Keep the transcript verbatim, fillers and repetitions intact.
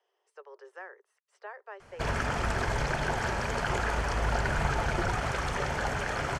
Desserts. Start by saying